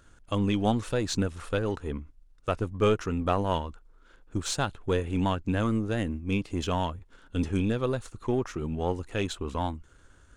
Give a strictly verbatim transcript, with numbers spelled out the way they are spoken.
Only one face never failed him, that of Bertrand Ballard, who sat where he might now and then meet his eye, and who never left the courtroom while the case was on.